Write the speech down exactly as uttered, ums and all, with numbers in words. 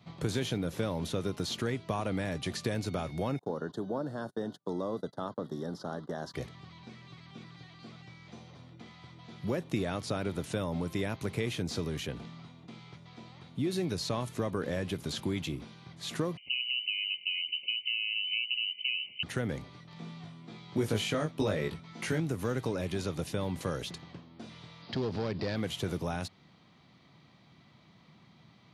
Position the film so that the straight bottom edge extends about one quarter to one half inch below the top of the inside gasket. Wet the outside of the film with the application solution. Using the soft rubber edge of the squeegee, stroke trimming. With a sharp blade, trim the vertical edges of the film first. To avoid damage to the glass,